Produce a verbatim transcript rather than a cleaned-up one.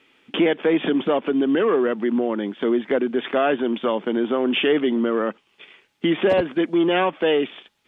can't face himself in the mirror every morning, so he's got to disguise himself in his own shaving mirror. He says that we now face